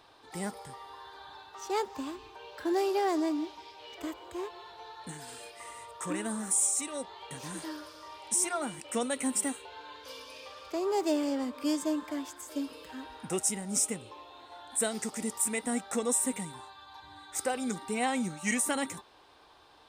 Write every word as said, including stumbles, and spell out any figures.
出会った。シアンテ、この色は何？歌って。これは白だな。白はこんな感じだ。二人の出会いは偶然か必然か。どちらにしても残酷で冷たいこの世界は二人の出会いを許さなかった。